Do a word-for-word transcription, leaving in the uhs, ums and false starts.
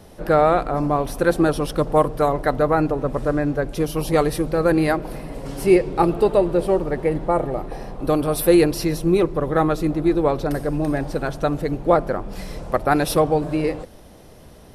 que amb els tres mesos que porta al capdavant del Departament d'Acció Social i Ciutadania, si amb tot el desordre que ell parla doncs es feien sis mil programes individuals, en aquest moment se n'estan fent quatre. Per tant, això vol dir